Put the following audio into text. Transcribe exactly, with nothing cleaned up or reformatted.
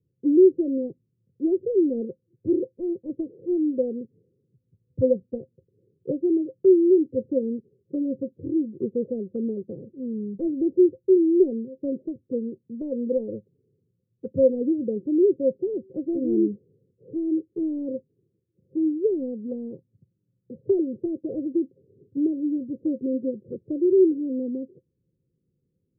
liksom jag, jag känner alltså handen på hjärtat. Jag känner ingen person som är så trygg i sig själv som Malta är. Mm. Alltså det finns ingen som fucking vandrar på den här jorden som är så fast. Alltså mm. han, han är så jävla självsäker. Alltså typ när vi gjorde slut med en gud så ställde in honom att